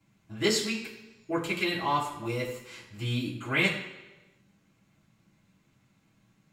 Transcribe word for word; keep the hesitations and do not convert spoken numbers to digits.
This week, we're kicking it off with the Grant